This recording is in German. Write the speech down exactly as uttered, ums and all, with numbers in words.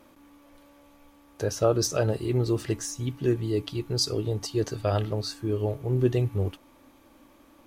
Deshalb ist eine ebenso flexible wie ergebnisorientierte Verhandlungsführung unbedingt notwendig.